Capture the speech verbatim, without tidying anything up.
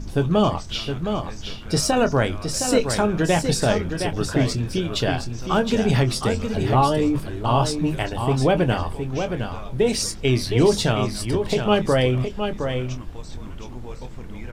of March, of March, to celebrate, to celebrate six hundred episodes of Recruiting Future, I'm going to be hosting a live Ask Me Anything webinar. webinar. This is your chance to pick my brain, pick my brain